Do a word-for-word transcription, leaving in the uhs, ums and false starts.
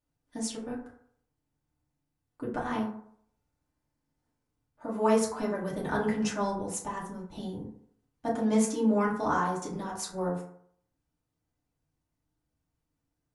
Esterbrook? Goodbye." Her voice quivered with an uncontrollable spasm of pain, but the misty, mournful eyes did not swerve.